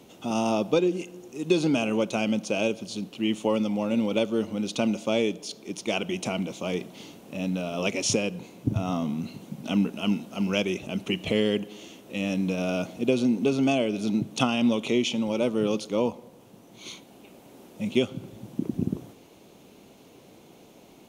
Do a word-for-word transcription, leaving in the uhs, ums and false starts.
Uh, but it, it doesn't matter what time it's at. If it's at three, four in the morning, whatever. When it's time to fight, it's it's got to be time to fight. And uh, like I said, um, I'm I'm I'm ready. I'm prepared, and uh, it doesn't doesn't matter. It doesn't time, location, whatever. Let's go. Thank you.